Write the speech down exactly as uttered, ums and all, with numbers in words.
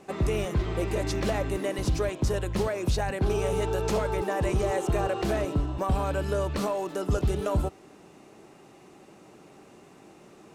Then they got you lacking, then it's straight to the grave. Shot at me and hit the target, now they ass gotta pay. My heart a little cold, they're looking over